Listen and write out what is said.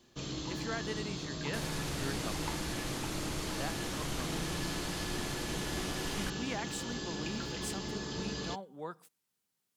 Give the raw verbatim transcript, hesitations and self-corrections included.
If your identity is your gift, you're in trouble. That will come from you. Can we actually believe that something we don't work for